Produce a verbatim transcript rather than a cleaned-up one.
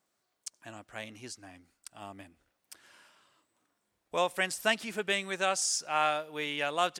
And I pray in his name. Amen. Well, friends, thank you for being with us. Uh, we uh, loved